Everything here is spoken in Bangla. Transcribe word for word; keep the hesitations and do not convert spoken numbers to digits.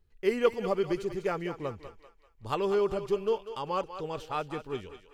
এইরকম ভাবে বেঁচে থেকে আমিও ক্লান্ত! ভালো হয়ে ওঠার জন্য আমার তোমার সাহায্যের প্রয়োজন!